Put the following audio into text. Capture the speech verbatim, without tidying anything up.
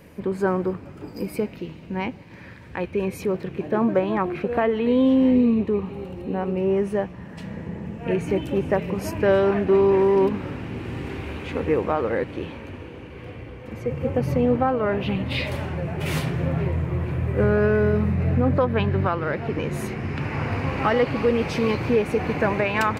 usando esse aqui, né? Aí tem esse outro aqui também, ó, que fica lindo na mesa. Esse aqui tá custando... Deixa eu ver o valor aqui. Esse aqui tá sem o valor, gente. Uh, não tô vendo o valor aqui nesse. Olha que bonitinho aqui, esse aqui também, ó.